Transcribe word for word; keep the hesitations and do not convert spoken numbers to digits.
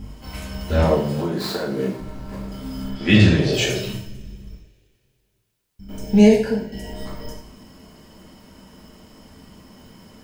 Да, вы сами видели зачетки? Мельком.